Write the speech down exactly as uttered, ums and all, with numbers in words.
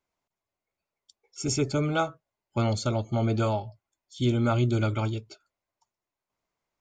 C'est cet homme-là, prononça lentement Médor, qui est le mari de la Gloriette.